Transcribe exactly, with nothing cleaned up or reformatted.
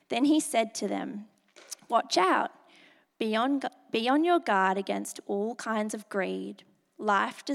Then he said to them, "Watch out. Be on, be on your guard against all kinds of greed. Life